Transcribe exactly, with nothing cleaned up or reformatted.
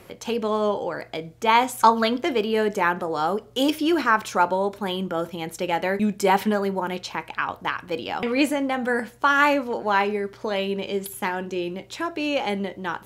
a table or a desk. I'll link the video down below. If you have trouble playing both hands together, you definitely want to check out that video. And reason number five why your playing is sounding choppy and not